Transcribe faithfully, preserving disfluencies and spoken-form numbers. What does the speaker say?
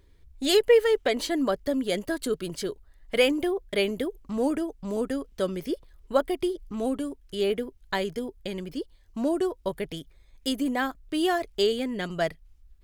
APY pension మొత్తం ఎంతో చూపించు రెండు రెండు మూడు మూడు తొమ్మిది ఒకటి మూడు ఏడు ఐదు ఎనిమిది మూడు ఒకటి, ఇది నా పిఆర్ఏఎన్ నంబర్ .